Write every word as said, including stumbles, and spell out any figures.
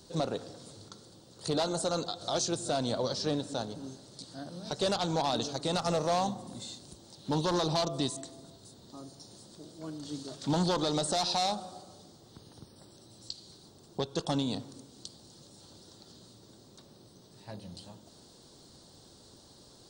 تمرق خلال مثلا عشر ثانية أو عشرين ثانية. حكينا عن المعالج، حكينا عن الرام، منظر للهارد ديسك، منظر للمساحة والتقنية. حجم صح؟